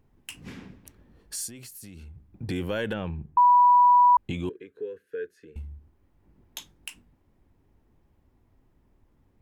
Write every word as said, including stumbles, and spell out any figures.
sixty divide am, e go equal thirty.